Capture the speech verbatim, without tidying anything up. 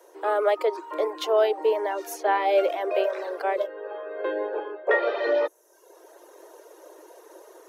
Um, I could enjoy being outside and being in the garden.